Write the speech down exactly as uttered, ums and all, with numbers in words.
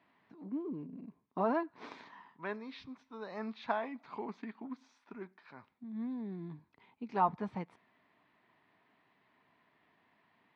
Uh, oder? Wann ist denn der Entscheid gekommen, sich auszudrücken? Mm, ich glaube, das hat